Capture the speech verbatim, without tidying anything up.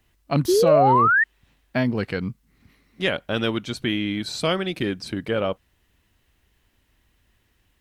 I'm so Anglican. Yeah, and there would just be so many kids who get up